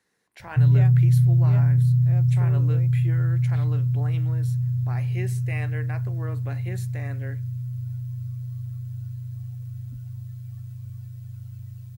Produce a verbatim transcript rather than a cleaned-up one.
trying to live yeah. peaceful lives, yeah, trying to live pure, trying to live blameless by his standard, not the world's, but his standard.